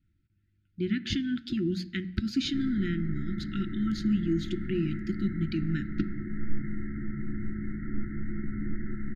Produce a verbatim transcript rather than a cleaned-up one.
Directional cues and positional landmarks are also used to create the cognitive map.